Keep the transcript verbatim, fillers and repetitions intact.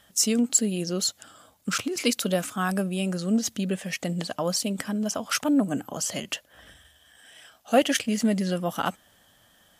Beziehung zu Jesus und schließlich zu der Frage, wie ein gesundes Bibelverständnis aussehen kann, das auch Spannungen aushält. Heute schließen wir diese Woche ab